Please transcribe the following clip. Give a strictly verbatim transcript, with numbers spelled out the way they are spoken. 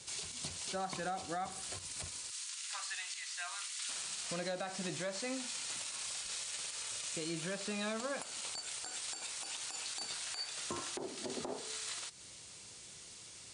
Sauce it up, Rob. Toss it into your salad. Want to go back to the dressing? Get your dressing over it.